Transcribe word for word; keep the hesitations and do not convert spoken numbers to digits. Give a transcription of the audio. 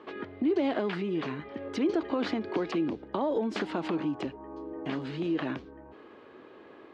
Nu bij Elvira. twintig procent korting op al onze favorieten. Elvira.